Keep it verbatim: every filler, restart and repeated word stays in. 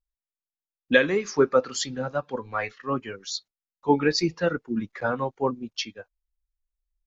La ley fue patrocinada por Mike Rogers, congresista republicano por Míchigan.